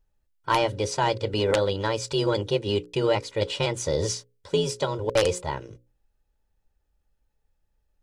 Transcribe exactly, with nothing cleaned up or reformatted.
I have decided to be really nice to you and give you two extra chances. Please don't waste them.